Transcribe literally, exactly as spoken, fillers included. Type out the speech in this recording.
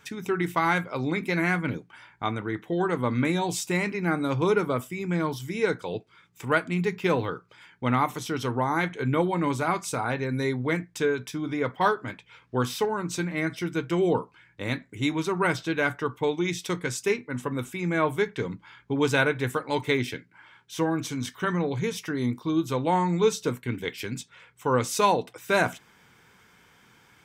two thirty-five Lincoln Avenue on the report of a male standing on the hood of a female's vehicle threatening to kill her. When officers arrived, no one was outside, and they went to, to the apartment where Sorensen answered the door, and he was arrested after police took a statement from the female victim who was at a different location. Sorensen's criminal history includes a long list of convictions for assault, theft,